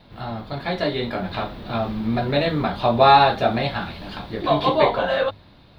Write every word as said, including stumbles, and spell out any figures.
คนไข้ใจเย็นก่อนนะครับมันไม่ได้หมายความว่าจะไม่หายนะครับอย่าเพิ่งคิดไปก่อน